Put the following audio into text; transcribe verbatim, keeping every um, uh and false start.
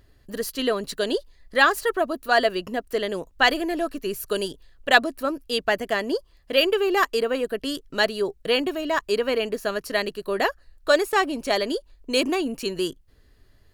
దృష్టిలో ఉంచుకుని రాష్ట్ర ప్రభుత్వాల విజ్ఞప్తులను పరిగణలోకి తీసుకుని ప్రభుత్వం ఈ పథకాన్ని రెండువేల ఇరవై ఒకటి మరియు రెండువేల ఇరవై రెండు సంవత్సరానికి కూడా కొనసాగించాలని నిర్ణయించింది.